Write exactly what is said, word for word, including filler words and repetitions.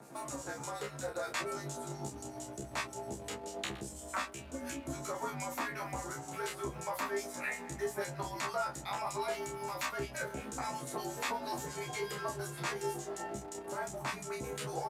The man that I going to. Took away my freedom, I replaced it with my face. This ain't no luck, I'm a light in my face. I'm so focused, we ain't on the space. Time for me, we need to